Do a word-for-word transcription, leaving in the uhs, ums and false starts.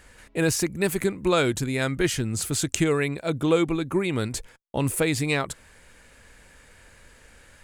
in a significant blow to the ambitions for securing a global agreement on phasing out